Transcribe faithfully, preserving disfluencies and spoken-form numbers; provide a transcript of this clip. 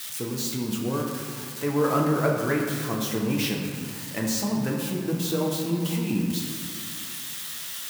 Philistines were, they were under a great consternation, and some of them hid themselves in caves.